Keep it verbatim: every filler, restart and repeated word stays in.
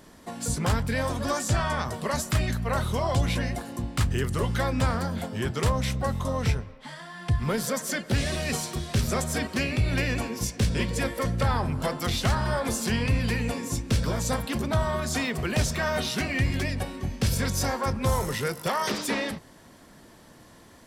Смотрел в глаза простых прохожих, и вдруг она, и дрожь по коже. Мы зацепились, зацепились, и где-то там по душам стелились. Глаза в гипнозе блеска жили, сердца в одном же такте.